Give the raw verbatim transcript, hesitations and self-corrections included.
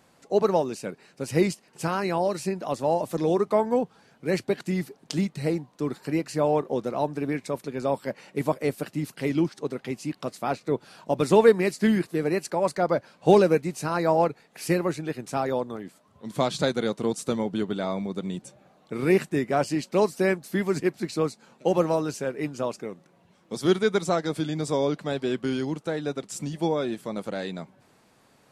Oberwalliser. Das heisst, zehn Jahre sind als verloren gegangen, respektive die Leute haben durch Kriegsjahre oder andere wirtschaftliche Sachen einfach effektiv keine Lust oder keine Zeit zu festen. Aber so wie wir jetzt deucht, wie wir jetzt Gas geben, holen wir die zehn Jahre sehr wahrscheinlich in zehn Jahren noch auf. Und fest hat er ja trotzdem ob Jubiläum oder nicht? Richtig, es ist trotzdem das fünfundsiebzigste Oberwalliser in Salzgrund. Was würdet ihr sagen, für ihn so allgemein, wie beurteilen ihr das Niveau von einem Verein?